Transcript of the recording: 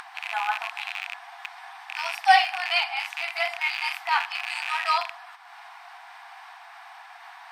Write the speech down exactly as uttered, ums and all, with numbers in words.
दोस्तों इन्होंने S S S wellness का इम्यूनोडोम